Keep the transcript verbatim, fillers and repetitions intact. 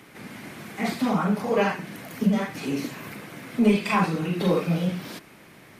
E sto ancora in attesa. Nel caso ritorni,